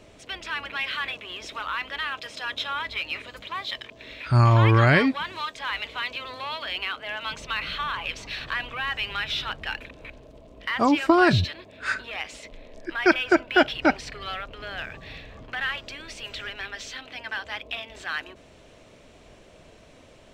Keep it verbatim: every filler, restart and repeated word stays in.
Spend time with my honeybees. Well, I'm gonna have to start charging you for the pleasure. All right. If I come out one more time and find you lolling out there amongst my hives, I'm grabbing my shotgun. As oh, to your fun. Question, yes, my days in beekeeping school are a blur, but I do seem to remember something about that enzyme you